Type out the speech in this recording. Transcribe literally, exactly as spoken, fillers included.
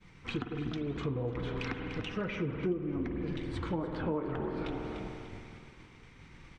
particularly waterlogged. The pressure of building them is quite tight.